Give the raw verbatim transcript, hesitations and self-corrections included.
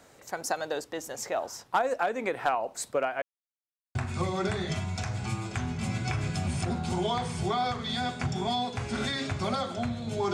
from some of those business skills? I, I think it helps, but I... Trois fois rien pour entrer dans la roue.